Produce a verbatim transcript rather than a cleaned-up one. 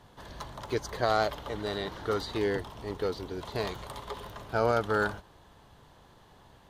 gets caught and then it goes here and goes into the tank. However,